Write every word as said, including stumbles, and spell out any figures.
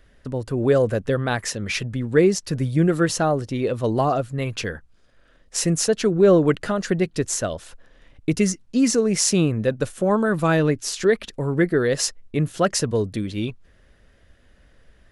to will that their maxim should be raised to the universality of a law of nature. Since such a will would contradict itself, it is easily seen that the former violates strict or rigorous, inflexible duty,